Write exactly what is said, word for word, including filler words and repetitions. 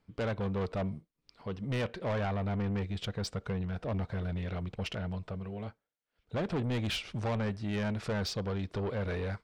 belegondoltam, hogy miért ajánlanám én mégiscsak ezt a könyvet, annak ellenére, amit most elmondtam róla. Lehet, hogy mégis van egy ilyen felszabadító ereje